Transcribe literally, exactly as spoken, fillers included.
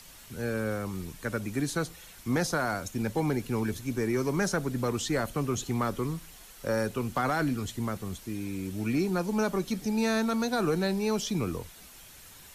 ε, κατά την κρίση σας, μέσα στην επόμενη κοινοβουλευτική περίοδο, μέσα από την παρουσία αυτών των σχημάτων, ε, των παράλληλων σχημάτων στη Βουλή, να δούμε να προκύπτει μια, ένα μεγάλο, ένα ενιαίο σύνολο.